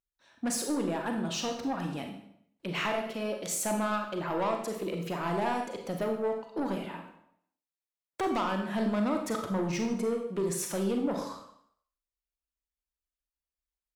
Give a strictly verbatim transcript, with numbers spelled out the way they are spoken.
مسؤولة عن نشاط معين، الحركة، السمع، العواطف، الانفعالات، التذوق وغيرها. طبعاً هالمناطق موجودة بنصفي المخ.